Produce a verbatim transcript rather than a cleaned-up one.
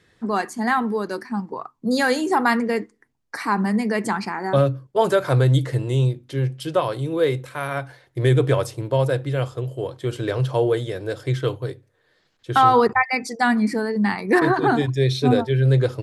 过，前两部我都看过。你有印象吗？那个卡门那个讲啥的？呃，旺角卡门你肯定就是知道，因为它里面有个表情包在 B 站上很火，就是梁朝伟演的黑社会，就是哦，我大概知道你说的是哪一个。对对对对，是的，就是那个很